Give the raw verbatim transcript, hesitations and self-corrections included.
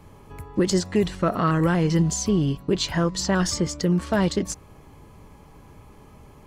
which is good for our eyes, and C, which helps our system fight its